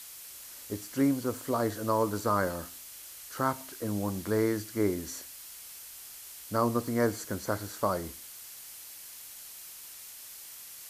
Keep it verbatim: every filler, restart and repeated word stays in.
its dreams of flight and all desire, trapped in one glazed gaze. Now nothing else can satisfy.